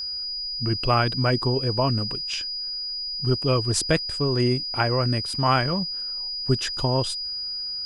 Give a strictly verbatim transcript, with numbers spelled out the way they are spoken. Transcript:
replied Michael Ivanovich, with a respectfully ironic smile, which caused